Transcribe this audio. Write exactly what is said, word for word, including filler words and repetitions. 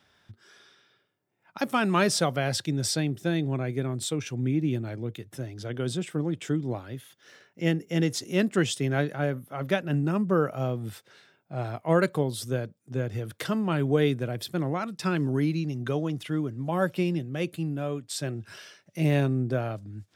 I find myself asking the same thing when I get on social media and I look at things. I go, is this really true life? And and it's interesting. I, I've I've gotten a number of uh, articles that that have come my way that I've spent a lot of time reading and going through and marking and making notes and and um,